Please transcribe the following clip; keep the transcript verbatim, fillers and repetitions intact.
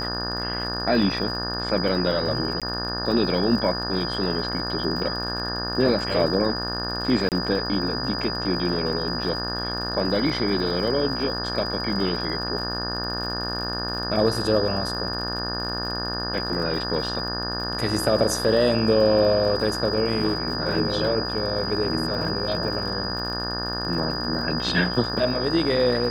Alice sta per andare al lavoro quando trova un pacco con il suo nome scritto sopra. Nella scatola si sente il ticchettio di un orologio. Quando Alice vede l'orologio scappa più veloce che può. Ah, questo già lo conosco. Ecco me la risposta. Che si stava trasferendo tra i scatoloni dell'orologio e vede che stava andando davanti alla movimento. Mannaggia. Eh, ma vedi che